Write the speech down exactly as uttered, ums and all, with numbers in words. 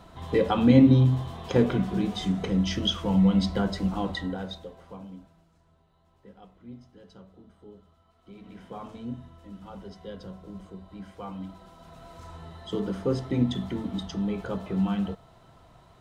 There are many cattle breeds you can choose from when starting out in livestock farming. There are breeds that are good for daily farming and others that are good for beef farming. So the first thing to do is to make up your mind